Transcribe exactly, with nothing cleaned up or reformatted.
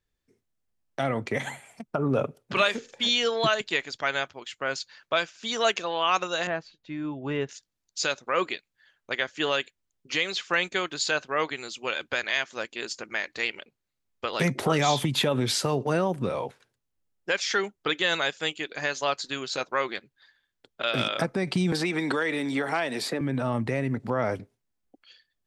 I don't care. I love. But I feel like, yeah, because Pineapple Express, but I feel like a lot of that has to do with Seth Rogen. Like, I feel like James Franco to Seth Rogen is what Ben Affleck is to Matt Damon. But like They play worse. off each other so well, though. That's true. But again, I think it has a lot to do with Seth Rogen. Uh, I think he was even great in Your Highness, him and um, Danny McBride.